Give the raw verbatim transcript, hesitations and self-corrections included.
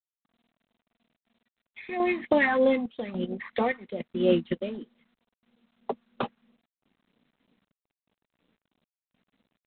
Harry's violin playing started at the age of eight.